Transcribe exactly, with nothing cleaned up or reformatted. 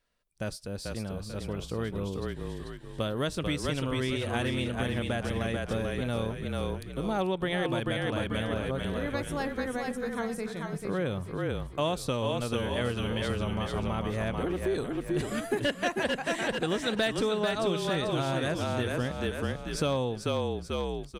That's that's, that's you know that's, that's where the story goes. Story goes. But rest in peace, Tina Marie. I didn't mean to bring her back to life, but you know, you know, we might as well bring everybody back to life. Bring her back to life. Bring her back to the conversation. For real, for real. Also, another errors and omissions on my on my behalf. There's a few. There's a few. Listen back to it like, oh shit, that's different. Different. So so so